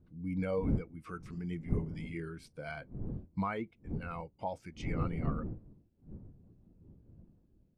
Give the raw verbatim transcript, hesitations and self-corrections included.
We know that we've heard from many of you over the years that Mike and now Paul Figiani are